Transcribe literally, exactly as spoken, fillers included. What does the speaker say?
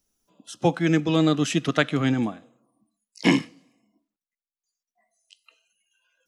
спокою не було на душі, то так його і немає.